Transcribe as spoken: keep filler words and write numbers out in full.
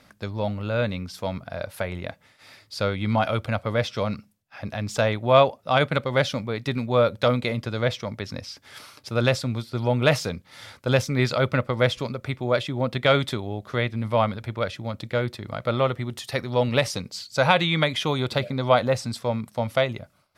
the wrong learnings from uh, failure. So you might open up a restaurant and, and say, well, I opened up a restaurant, but it didn't work. Don't get into the restaurant business. So the lesson was the wrong lesson. The lesson is open up a restaurant that people actually want to go to, or create an environment that people actually want to go to, right? But a lot of people take the wrong lessons. So how do you make sure you're taking the right lessons from, from failure?